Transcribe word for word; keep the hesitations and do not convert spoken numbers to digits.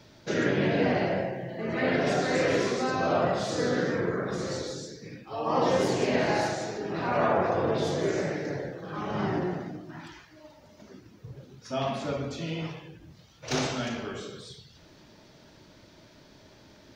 Psalm seventeen, those nine verses.